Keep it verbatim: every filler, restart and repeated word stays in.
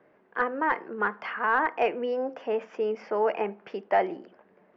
Ahmad Mattar Edwin Tessensohn and Peter Lee